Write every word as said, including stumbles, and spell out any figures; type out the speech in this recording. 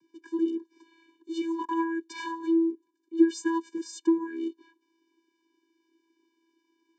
Because you are telling yourself the story.